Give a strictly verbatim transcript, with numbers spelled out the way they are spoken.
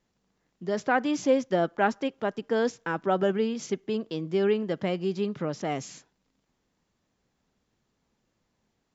the study says the plastic particles are probably seeping in during the packaging process